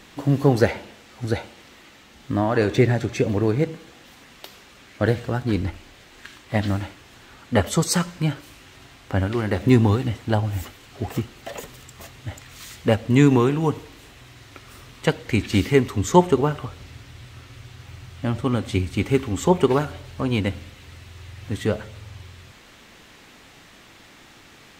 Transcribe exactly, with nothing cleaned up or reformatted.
Không không rẻ, không rẻ. Nó đều trên hai mươi triệu một đôi hết. Ở đây các bác nhìn này. Em nó này. Đẹp xuất sắc nhá. Phải nói luôn là đẹp như mới này, lâu này. Ui. Này. Đẹp như mới luôn. Chắc thì chỉ thêm thùng xốp cho các bác thôi. Em thôn là chỉ chỉ thêm thùng xốp cho các bác. Các bác nhìn này. Được chưa ạ?